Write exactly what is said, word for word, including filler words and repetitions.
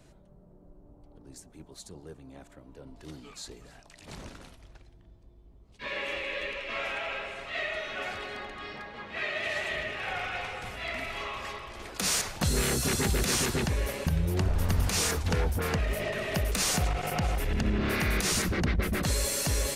At least the people still living after I'm done doing it say that.